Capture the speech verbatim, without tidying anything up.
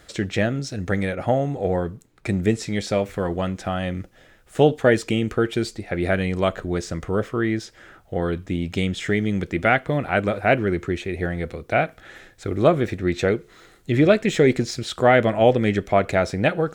extra gems and bringing it home, or convincing yourself for a one-time full price game purchase? Have you had any luck with some peripheries or the game streaming with the Backbone? I'd, lo- I'd really appreciate hearing about that. So I'd love if you'd reach out. If you like the show, you can subscribe on all the major podcasting networks.